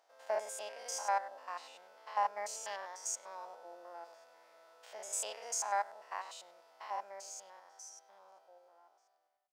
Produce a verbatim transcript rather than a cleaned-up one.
For the sake of His heart compassion, have mercy on us and all the whole world. For the sake of His heart compassion, have mercy on us.